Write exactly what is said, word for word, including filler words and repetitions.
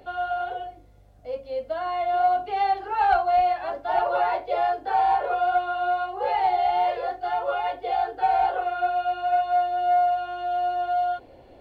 І кидаю під дрови, оставайте здорові, оставайте здорові.